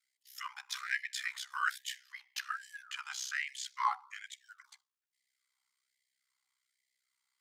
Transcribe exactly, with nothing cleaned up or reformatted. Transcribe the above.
from the time it takes Earth to return to the same spot in its orbit.